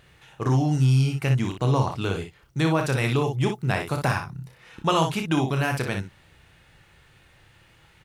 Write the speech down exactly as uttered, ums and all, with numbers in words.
รู้งี้กันอยู่ตลอดเลยไม่ว่าจะในโลกยุคไหนก็ตามมาลองคิดดูก็น่าจะเป็น